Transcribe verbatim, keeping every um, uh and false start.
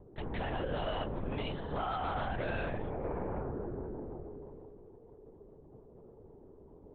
I kinda love me harder.